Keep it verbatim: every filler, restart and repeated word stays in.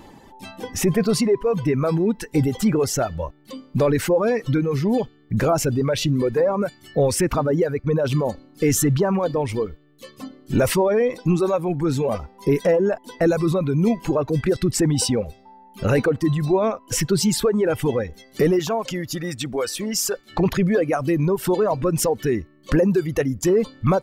C'était aussi l'époque des mammouths et des tigres sabres. Dans les forêts, de nos jours, grâce à des machines modernes, on sait travailler avec ménagement et c'est bien moins dangereux. La forêt, nous en avons besoin et elle, elle a besoin de nous pour accomplir toutes ses missions. Récolter du bois, c'est aussi soigner la forêt. Et les gens qui utilisent du bois suisse contribuent à garder nos forêts en bonne santé, pleines de vitalité,